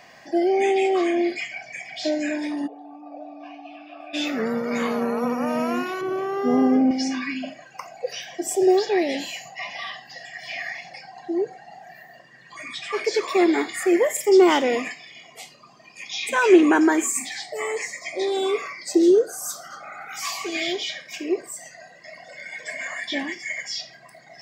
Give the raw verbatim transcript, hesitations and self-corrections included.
I'm sorry. What's the matter? Hmm? Look at the camera. See, what's the matter? Tell me, mamas. Cheese? Cheese? Cheese? Yeah.